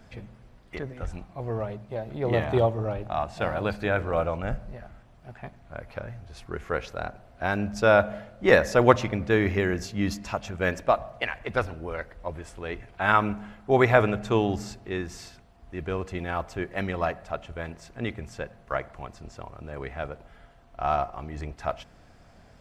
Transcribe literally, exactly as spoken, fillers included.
to it the doesn't override. Yeah, you yeah. left the override. Oh, sorry, I left the override on there. Yeah. Okay. Okay, just refresh that. And uh, yeah, so what you can do here is use touch events, but you know it doesn't work, obviously. Um, what we have in the tools is the ability now to emulate touch events, and you can set breakpoints and so on, and there we have it. Uh, I'm using touch.